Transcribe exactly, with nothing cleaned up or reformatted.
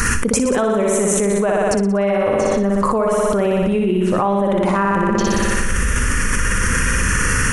The two elder sisters wept and wailed, and of course blamed Beauty for all that had happened.